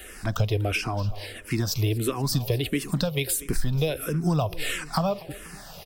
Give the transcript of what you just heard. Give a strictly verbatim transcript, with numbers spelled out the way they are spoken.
Dann könnt ihr mal schauen, wie das Leben so aussieht, wenn ich mich unterwegs befinde im Urlaub. Aber